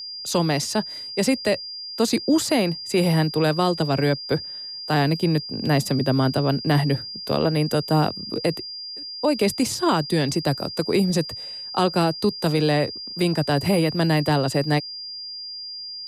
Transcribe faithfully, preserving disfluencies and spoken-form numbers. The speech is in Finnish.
somessa. Ja sitten tosi usein siihenhän tulee valtava ryöppy, tai ainakin nyt näissä, mitä mä oon tavan nähnyt tuolla, niin tota, että oikeasti saa työn sitä kautta, kun ihmiset alkaa tuttaville vinkata, että hei, että mä näin tällaisen, että näin.